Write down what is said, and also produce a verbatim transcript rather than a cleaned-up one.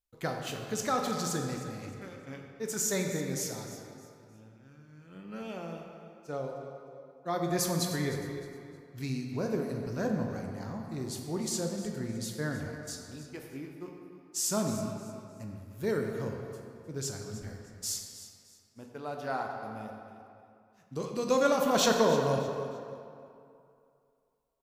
Gaucho, because Gaucho's just a nickname. It's the same thing as Son. I don't know. So, Robbie, this one's for you. The weather in Palermo right now is forty-seven degrees Fahrenheit. Sunny and very cold for this island paradise. Mette la giacca, man. Do- do- dove la flasciacollo?